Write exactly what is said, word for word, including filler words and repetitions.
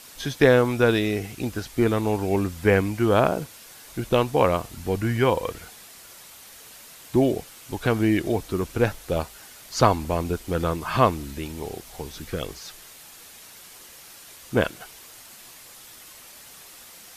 System där det inte spelar någon roll vem du är, utan bara vad du gör. Då, då kan vi återupprätta sambandet mellan handling och konsekvens. Men